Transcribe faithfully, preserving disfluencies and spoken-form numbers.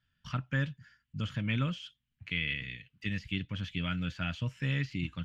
Harper, dos gemelos que tienes que ir pues esquivando esas hoces y